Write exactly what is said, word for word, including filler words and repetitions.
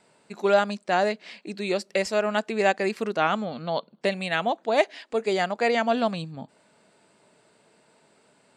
círculo de amistades y tú y yo, eso era una actividad que disfrutábamos. No, terminamos pues porque ya no queríamos lo mismo.